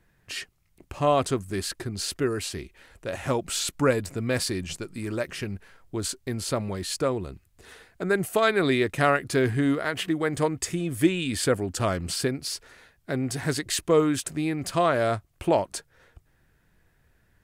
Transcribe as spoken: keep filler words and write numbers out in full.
part of this conspiracy that helped spread the message that the election was in some way stolen. And then finally, a character who actually went on T V several times since and has exposed the entire plot.